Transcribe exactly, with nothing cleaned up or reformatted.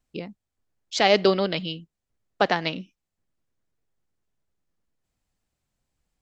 ये शायद दोनों नहीं, पता नहीं।